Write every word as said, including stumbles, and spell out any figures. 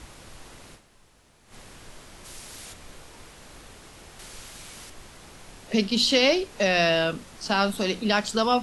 Peki şey, e, sen söyle, ilaçlama